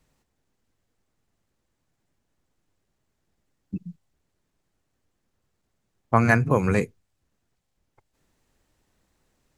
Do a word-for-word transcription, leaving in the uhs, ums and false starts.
เพราะงั้นผมเลย